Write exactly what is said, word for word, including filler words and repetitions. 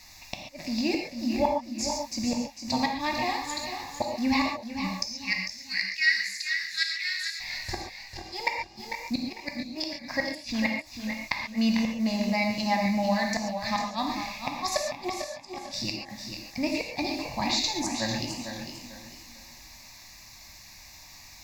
If you want to be on my podcast, you have you have to create team at media maven and more dot com. Also, also here. And if you have any questions for me, for me.